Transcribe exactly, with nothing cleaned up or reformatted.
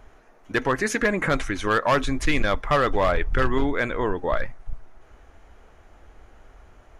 The participating countries were Argentina, Paraguay, Peru and Uruguay.